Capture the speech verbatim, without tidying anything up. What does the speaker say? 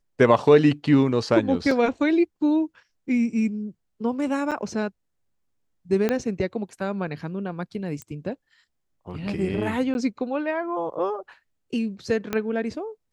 Te bajó el I Q unos Como que años. bajó el I Q y, y no me daba, o sea, de veras sentía como que estaba manejando una máquina distinta. Y Ok. era de rayos, ¿y cómo le hago? Oh, y se regularizó.